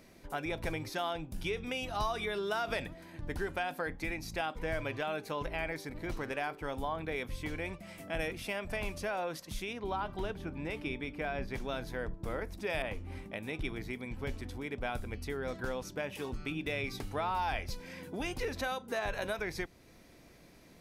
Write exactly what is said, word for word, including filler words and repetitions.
On the upcoming song, Give Me All Your Lovin'. The group effort didn't stop there. Madonna told Anderson Cooper that after a long day of shooting and a champagne toast, she locked lips with Nicki because it was her birthday. And Nicki was even quick to tweet about the Material Girl special B-Day surprise. We just hope that another surprise